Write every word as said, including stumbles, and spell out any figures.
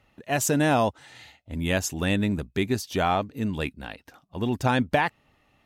S N L, and yes, landing the biggest job in late night. A little time back